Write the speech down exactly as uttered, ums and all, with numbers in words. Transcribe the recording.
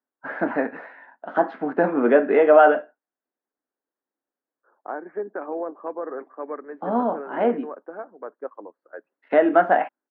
محدش مهتم بجد، ايه يا جماعه ده؟ عارف انت، هو الخبر الخبر نزل اه مثلا يومين عادي. وقتها وبعد كده خلاص عادي. تخيل مثلا